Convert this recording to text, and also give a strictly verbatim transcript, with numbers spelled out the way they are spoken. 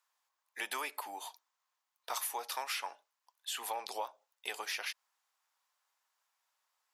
Le dos est court, parfois tranchant, souvent droit et recherché.